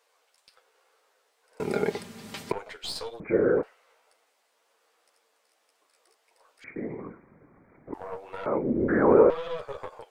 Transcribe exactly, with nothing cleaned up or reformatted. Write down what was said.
And then we Winter Soldier, Marvel now.